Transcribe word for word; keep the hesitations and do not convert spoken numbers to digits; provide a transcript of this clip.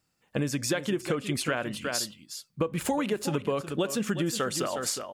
and his executive, and his executive coaching, coaching strategies. strategies. But before we get, before to, the we get to the book, let's introduce, let's introduce ourselves. ourselves.